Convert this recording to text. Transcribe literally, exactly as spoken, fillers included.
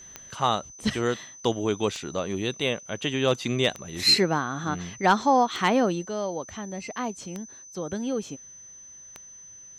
看就是都不会过时的，有些电影啊、呃，这就叫经典吧，也是是吧哈、嗯。然后还有一个我看的是《爱情左登右行》，